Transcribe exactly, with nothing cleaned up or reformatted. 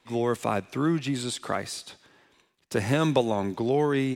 glorified through Jesus Christ. To him belong glory